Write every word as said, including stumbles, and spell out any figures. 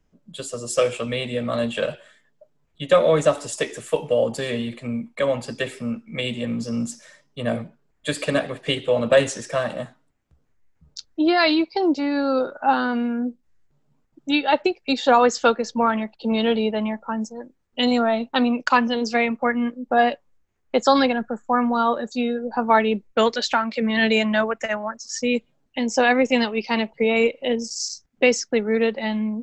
just as a social media manager, you don't always have to stick to football, do you? You can go on to different mediums and, you know, just connect with people on a basis, can't you? Yeah, you can do, um, you, I think you should always focus more on your community than your content. Anyway, I mean, content is very important, but it's only going to perform well if you have already built a strong community and know what they want to see. And so everything that we kind of create is basically rooted in